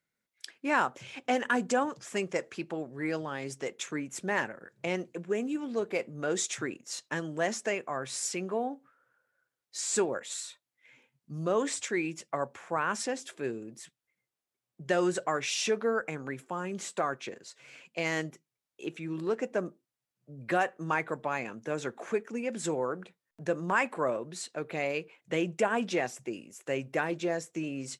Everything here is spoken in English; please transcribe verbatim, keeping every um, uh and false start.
Yeah. And I don't think that people realize that treats matter. And when you look at most treats, unless they are single source, most treats are processed foods. Those are sugar and refined starches. And if you look at the gut microbiome, those are quickly absorbed. The microbes, okay, they digest these. They digest these